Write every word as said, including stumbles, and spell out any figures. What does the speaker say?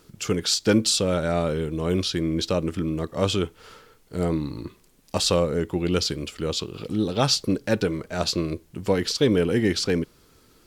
to an extent, så er øh, nøgenscenen i starten af filmen nok også, øhm, og så øh, gorillascenen selvfølgelig også. Resten af dem er sådan, hvor ekstreme eller ikke ekstreme.